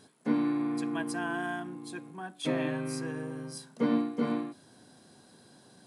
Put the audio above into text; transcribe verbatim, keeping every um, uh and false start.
Took my time, took my chances.